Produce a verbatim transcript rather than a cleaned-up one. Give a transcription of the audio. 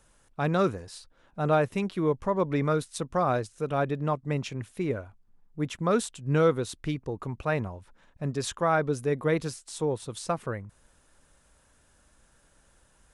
I know this, and I think you were probably most surprised that I did not mention fear, which most nervous people complain of and describe as their greatest source of suffering.